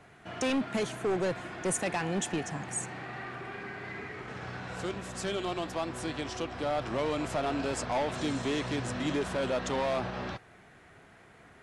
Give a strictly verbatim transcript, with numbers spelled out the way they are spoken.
dem Pechvogel des vergangenen Spieltags. fünfzehn Uhr neunundzwanzig in Stuttgart. Rowan Fernandes auf dem Weg ins Bielefelder Tor.